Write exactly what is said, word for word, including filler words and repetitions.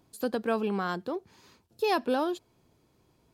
στο το πρόβλημά του και απλώς